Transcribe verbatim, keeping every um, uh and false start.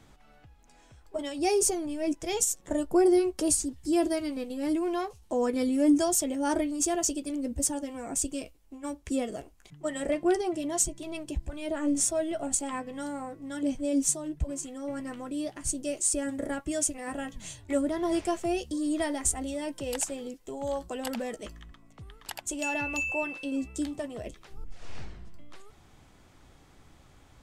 Bueno, ya hice el nivel tres. Recuerden que si pierden en el nivel uno o en el nivel dos se les va a reiniciar, así que tienen que empezar de nuevo, así que no pierdan. Bueno, recuerden que no se tienen que exponer al sol, o sea, que no, no les dé el sol porque si no van a morir, así que sean rápidos en agarrar los granos de café y ir a la salida, que es el tubo color verde. Así que ahora vamos con el quinto nivel.